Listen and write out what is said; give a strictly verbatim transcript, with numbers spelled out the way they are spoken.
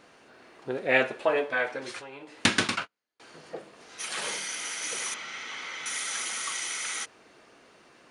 I'm going to add the plant back that we cleaned.